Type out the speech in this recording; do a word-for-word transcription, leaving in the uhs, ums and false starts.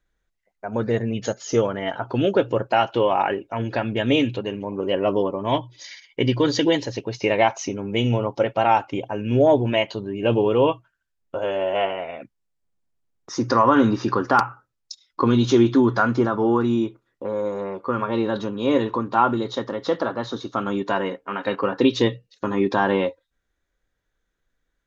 La modernizzazione ha comunque portato al a un cambiamento del mondo del lavoro, no, e di conseguenza se questi ragazzi non vengono preparati al nuovo metodo di lavoro, ehm, si trovano in difficoltà. Come dicevi tu, tanti lavori, eh, come magari il ragioniere, il contabile, eccetera, eccetera, adesso si fanno aiutare da una calcolatrice, si fanno aiutare